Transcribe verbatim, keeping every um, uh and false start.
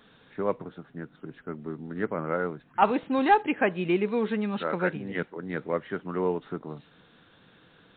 Все, вопросов нет. То есть, как бы, мне понравилось. А вы с нуля приходили или вы уже немножко так, варили? Нет, нет, вообще с нулевого цикла.